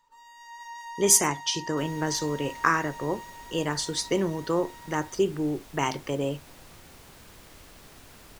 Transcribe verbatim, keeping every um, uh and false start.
L'esercito invasore arabo era sostenuto da tribù berbere.